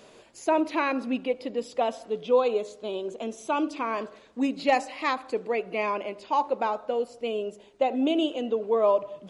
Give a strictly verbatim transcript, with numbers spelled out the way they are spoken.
Sometimes we get to discuss the joyous things, and sometimes we just have to break down and talk about those things that many in the world